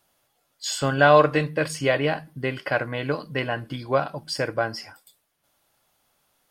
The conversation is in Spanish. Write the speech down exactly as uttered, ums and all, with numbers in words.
Son la orden terciaria del Carmelo de la antigua observancia.